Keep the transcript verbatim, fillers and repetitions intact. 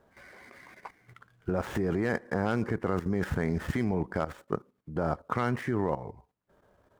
La serie è anche trasmessa in simulcast da Crunchyroll.